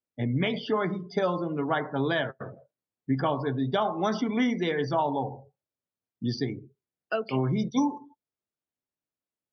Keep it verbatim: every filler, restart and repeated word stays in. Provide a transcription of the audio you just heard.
and make sure he tells them to write the letter. Because if they don't, once you leave there, it's all over. You see. Okay. So he do.